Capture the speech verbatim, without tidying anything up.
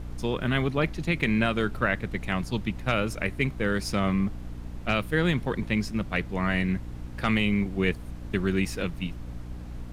and I would like to take another crack at the council because I think there are some uh, fairly important things in the pipeline coming with the release of V.